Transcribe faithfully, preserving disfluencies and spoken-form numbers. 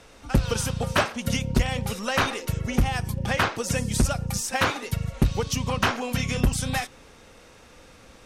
For the simple fact we get gang related. We have papers and you suckers hate it. What you gonna do when we get loose in that?